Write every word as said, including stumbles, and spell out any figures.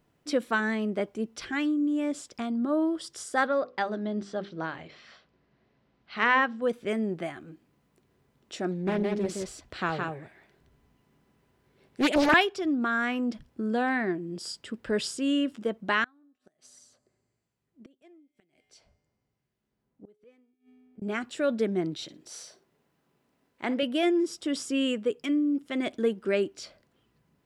to find that the tiniest and most subtle elements of life have within them tremendous power. The enlightened mind learns to perceive the boundless, the infinite, within natural dimensions, and begins to see the infinitely great